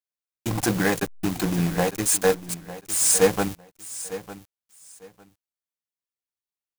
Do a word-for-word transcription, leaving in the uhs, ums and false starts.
integrated into the United States seven seven seven